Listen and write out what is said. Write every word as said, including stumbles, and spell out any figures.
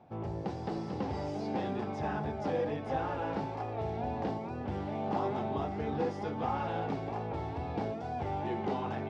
Spending time in Teddy Donna on the monthly list of honor. You're gonna